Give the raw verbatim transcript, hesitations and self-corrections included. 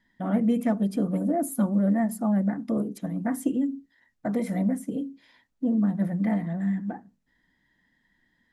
Nó lại đi theo cái chiều hướng rất là xấu, đó là sau này bạn tôi trở thành bác sĩ ấy. Bạn tôi trở thành bác sĩ, nhưng mà cái vấn đề đó là bạn